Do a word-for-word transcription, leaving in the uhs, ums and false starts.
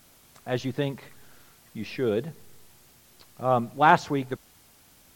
as you think you should. Um, last week, the